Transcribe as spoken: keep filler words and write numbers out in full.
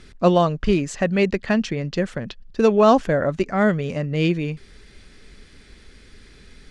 A long peace had made the country indifferent to the welfare of the army and navy.